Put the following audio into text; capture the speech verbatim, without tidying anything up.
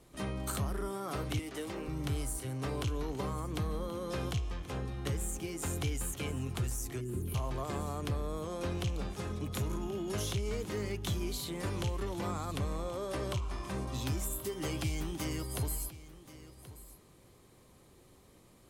Қарап едім несін ұрланып, біз кездескен күзгі аланың, тұрушы еді кешім ұрланып, естілгенде құс